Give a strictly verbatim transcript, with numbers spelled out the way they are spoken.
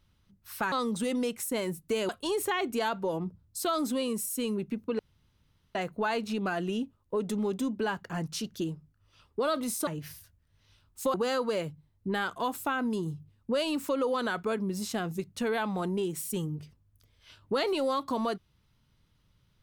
songs wey make sense there. Inside the album, songs wey he sing with people like Y G Mali, Odumodu Black and Chike. One of the songs for Where Where na Offer Me, when he follow one abroad musician Victoria Monet sing. When he wan comot